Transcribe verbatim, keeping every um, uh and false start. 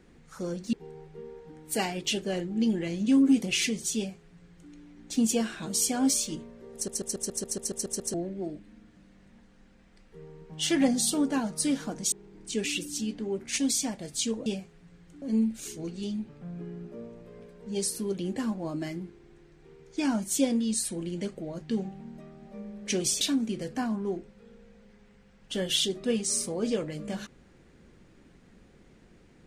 和业。在这个令人忧虑的世界，听见好消息鼓舞。世人收到最好的就是基督赐下的救恩福音。耶稣领导我们要建立属灵的国度，走上帝的道路，这是对所有人的好。